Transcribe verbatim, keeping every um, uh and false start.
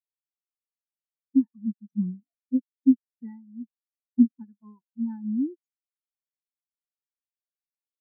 Mhm. It's it's very incredible and